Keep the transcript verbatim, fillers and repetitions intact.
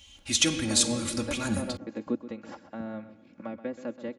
He's jumping us all over the planet. With the good things. Um, my best subject